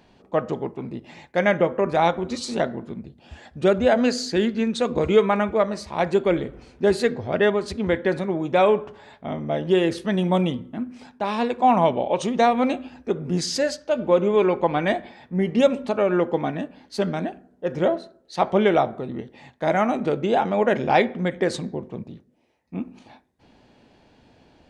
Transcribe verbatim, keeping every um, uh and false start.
खर्च करना डॉक्टर जहाँ कह सा कर जदि आम से जिनस गरीब मानक आम साहाय्य कले जैसे घरे बसिक मेडिटेशन विदाउट ये एक्सपेंडिंग मनी ताहले कौन हम असुविधा हेनी तो विशेष तो गरीब लोक मैंने मीडियम स्तर लोक मैंने से मैंने एथर साफल्य लाभ करेंगे कारण जदि आम गोटे लाइट मेडिटेशन कर